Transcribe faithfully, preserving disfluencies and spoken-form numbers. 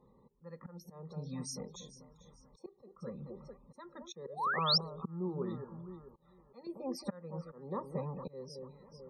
that it comes down to usage. Typically, temperatures are null. Anything starting from nothing is